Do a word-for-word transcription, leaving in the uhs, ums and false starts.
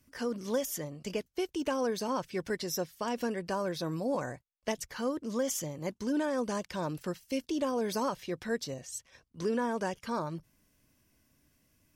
Code LISTEN to get fifty dollars off your purchase of five hundred dollars or more. That's code LISTEN at Blue Nile dot com for fifty dollars off your purchase. Blue Nile dot com.